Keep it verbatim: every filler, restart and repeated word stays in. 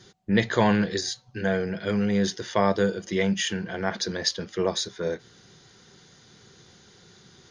Nikon is known only as the father of the ancient anatomist and philosopher.